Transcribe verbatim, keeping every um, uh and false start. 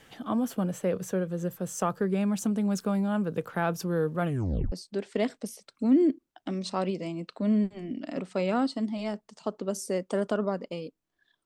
I almost want to say it was sort of as if a soccer game or something was going on, but the crabs were running. صدور فراخ بس تكون مش عريضة، يعني تكون رفيعة عشان هي تتحط بس تلات أربع دقايق